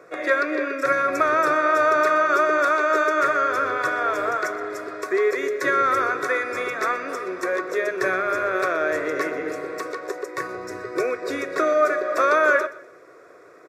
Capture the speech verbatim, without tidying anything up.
चंद्रमा तेरी चांदनी अंग जलाए ऊंची तोर